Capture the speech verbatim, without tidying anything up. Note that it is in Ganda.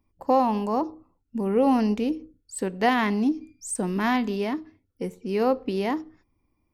Congo, Burundi, Sudan, Somalia, Ethiopia,